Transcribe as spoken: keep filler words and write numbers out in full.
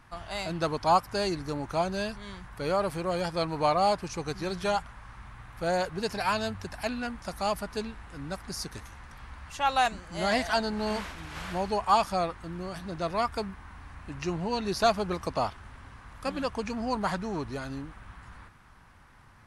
ايه. عنده بطاقته يلقى مكانه فيعرف يروح يحضر المباراة وش وقت يرجع. فبدأت العالم تتعلم ثقافة النقل السككي. ان شاء الله. ناهيك عن انه موضوع اخر انه احنا بدنا نراقب الجمهور اللي يسافر بالقطار. قبل اكو جمهور محدود يعني